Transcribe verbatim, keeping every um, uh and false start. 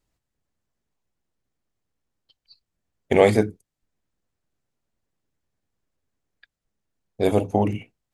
يونايتد. ليفربول.